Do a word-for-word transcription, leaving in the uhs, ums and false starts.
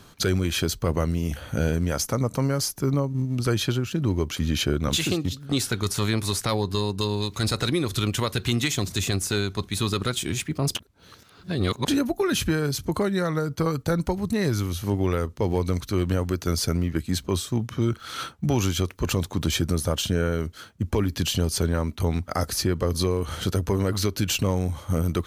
zajmuje się sprawami miasta, natomiast no, zdaje się, że już niedługo przyjdzie się nam dziesięć wszystkim. dni z tego, co wiem, zostało do, do końca terminu, w którym trzeba te pięćdziesiąt tysięcy podpisów zebrać. Śpi pan spokojnie? Czy ja w ogóle śpię spokojnie, ale to, ten powód nie jest w ogóle powodem, który miałby ten sen mi w jakiś sposób burzyć. Od początku dość jednoznacznie i politycznie oceniam tą akcję bardzo, że tak powiem, egzotyczną, do